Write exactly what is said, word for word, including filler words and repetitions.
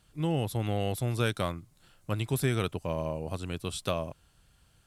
のその存在感、まあ、ニコ・セーガルとかをはじめとした